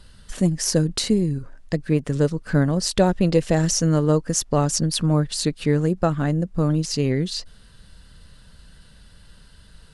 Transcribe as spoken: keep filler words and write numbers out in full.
"Think so too," agreed the Little Colonel, stopping to fasten the locust blossoms more securely behind the pony's ears.